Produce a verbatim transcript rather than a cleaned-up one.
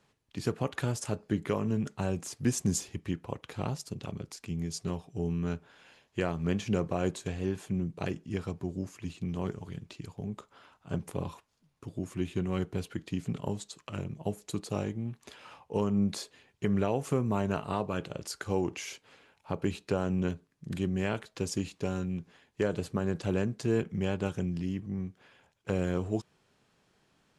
Dieser Podcast hat begonnen als Business-Hippie-Podcast und damals ging es noch um ja, Menschen dabei zu helfen bei ihrer beruflichen Neuorientierung, einfach berufliche neue Perspektiven aus, äh, aufzuzeigen. Und im Laufe meiner Arbeit als Coach habe ich dann gemerkt, dass ich dann, ja, dass meine Talente mehr darin liegen, äh, hoch